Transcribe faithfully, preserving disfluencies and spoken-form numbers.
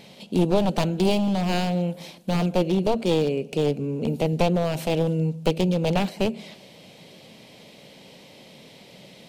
Y bueno, también nos han, nos han pedido que, que intentemos hacer un pequeño homenaje